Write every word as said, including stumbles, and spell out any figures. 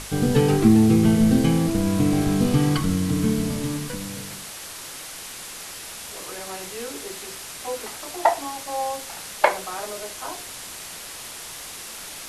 we're going to want to do is just poke a couple small holes in the bottom of the cup.